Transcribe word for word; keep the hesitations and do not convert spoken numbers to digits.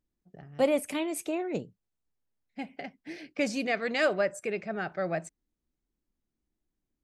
that. But it's kind of scary. Because you never know what's going to come up or what's